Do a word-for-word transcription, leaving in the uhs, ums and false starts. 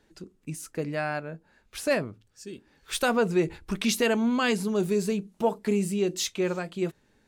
E se calhar... Percebe? Sim. Gostava de ver. Porque isto era mais uma vez a hipocrisia de esquerda aqui a...